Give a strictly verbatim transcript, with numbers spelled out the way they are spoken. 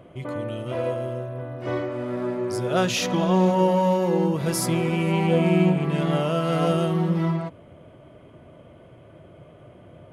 میکنم ز اشک‌ها حسینم